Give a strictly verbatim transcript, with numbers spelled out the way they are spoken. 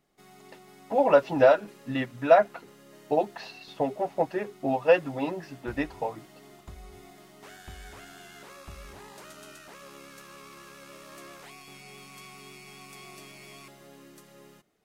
Pour la finale, les Blackhawks sont confrontés aux Red Wings de Détroit.